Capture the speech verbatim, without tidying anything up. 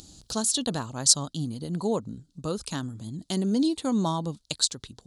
Clustered about, I saw Enid and Gordon, both cameramen, and a miniature mob of extra people.